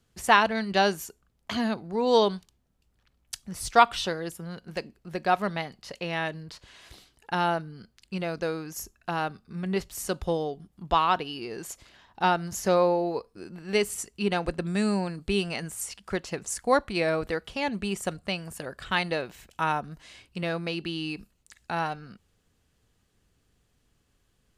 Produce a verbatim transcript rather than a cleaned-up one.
Saturn does rule the structures and the, the government and, um, you know, those um, municipal bodies. Um, so this, you know, with the moon being in secretive Scorpio, there can be some things that are kind of, um, you know, maybe, um,